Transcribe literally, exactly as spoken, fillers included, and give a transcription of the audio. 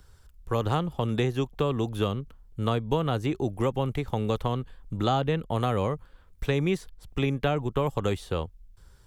প্ৰধান সন্দেহযুক্ত লোকজন নব্য-নাজী উগ্ৰপন্থী সংগঠন ব্লাড এণ্ড অনাৰৰ ফ্লেমিছ স্প্লিণ্টাৰ গোটৰ সদস্য।